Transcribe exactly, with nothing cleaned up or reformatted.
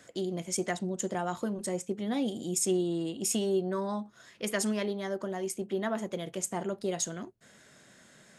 y necesitas mucho trabajo y mucha disciplina y, y si, y si no estás muy alineado con la disciplina vas a tener que estarlo quieras o no.